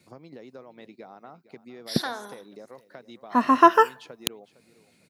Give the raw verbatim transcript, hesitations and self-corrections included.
famiglia italo-americana che viveva ai Ah. Castelli, a Rocca di Ah, Papa, ah, in ah, ah. provincia di Roma.